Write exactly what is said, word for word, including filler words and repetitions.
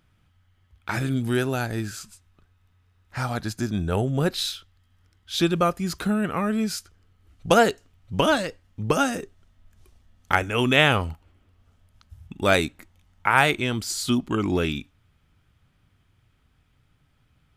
I didn't realize how I just didn't know much shit about these current artists. But, but, but, I know now. Like, I am super late